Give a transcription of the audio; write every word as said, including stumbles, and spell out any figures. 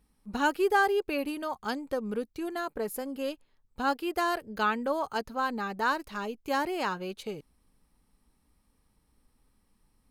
ભાગીદારી પેઢીનો અંત મૃત્યુના પ્રસંગે ભાગીદાર ગાંડો અથવા નાદાર થાય ત્યારે આવે છે.